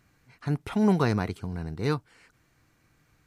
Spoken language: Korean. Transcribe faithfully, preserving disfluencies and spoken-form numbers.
한 평론가의 말이 기억나는데요.